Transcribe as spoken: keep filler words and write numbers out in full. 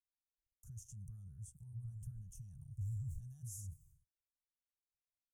Christian Brothers, or when right. I turn a channel. Yeah. And that's... Mm-hmm.